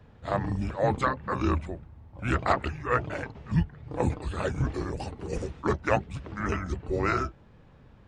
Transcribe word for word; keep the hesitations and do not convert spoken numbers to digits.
I'm all that a little. Yeah, I was